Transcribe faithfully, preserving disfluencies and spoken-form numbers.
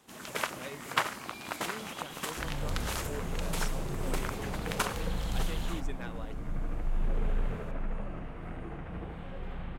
I think he's in that light.